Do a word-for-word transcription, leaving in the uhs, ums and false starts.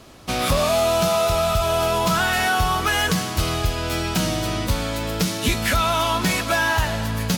Oh, Wyoming, you call me back.